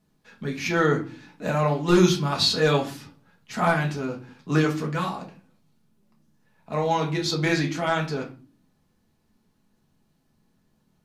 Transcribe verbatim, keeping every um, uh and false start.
Make sure that I don't lose myself trying to live for God. I don't want to get so busy trying to